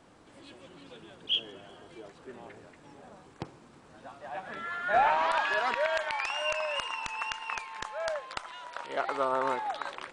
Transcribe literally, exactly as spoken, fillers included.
Ja, dan